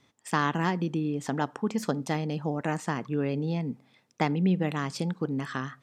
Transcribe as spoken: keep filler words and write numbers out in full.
สาระดีๆสำหรับผู้ที่สนใจในโหราศาสตร์ยูเรเนียนแต่ไม่มีเวลาเช่นคุณนะคะ